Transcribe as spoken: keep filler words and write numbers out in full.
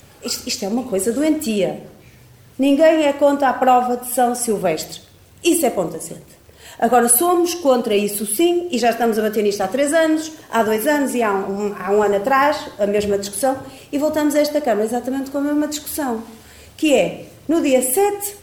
Isto, isto é uma coisa doentia. Ninguém é contra a prova de São Silvestre. Isso é ponto assente. Agora, somos contra isso sim, e já estamos a bater nisto há três anos, há dois anos e há um, há um ano atrás, a mesma discussão, e voltamos a esta Câmara exatamente com a mesma discussão, que é, no dia sete